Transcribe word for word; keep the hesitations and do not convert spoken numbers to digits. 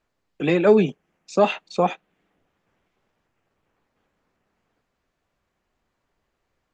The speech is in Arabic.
قليل قوي. صح صح.